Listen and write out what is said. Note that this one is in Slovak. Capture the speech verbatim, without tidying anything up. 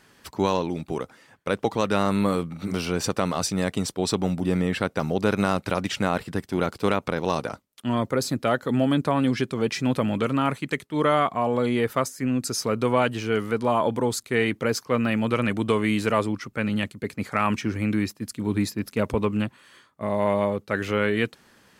v Kuala Lumpur. Predpokladám, že sa tam asi nejakým spôsobom bude miešať tá moderná, tradičná architektúra, ktorá prevláda. No, presne tak. Momentálne už je to väčšinou tá moderná architektúra, ale je fascinujúce sledovať, že vedľa obrovskej presklenej modernej budovy zrazu učupený nejaký pekný chrám, či už hinduistický, buddhistický a podobne. Uh, takže je to...